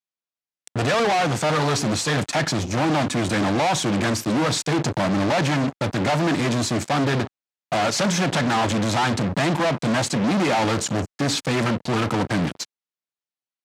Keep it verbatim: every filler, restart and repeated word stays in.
The Daily Wire, the Federalist, and the state of Texas joined on Tuesday in a lawsuit against the U S State Department alleging that the government agency funded uh, censorship technology designed to bankrupt domestic media outlets with disfavored political opinions.